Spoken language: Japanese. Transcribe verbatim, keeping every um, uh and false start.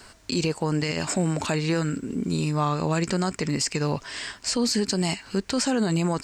入れ込んで本も借りるようには割となってるんですけど、そうするとね、フットサルの荷物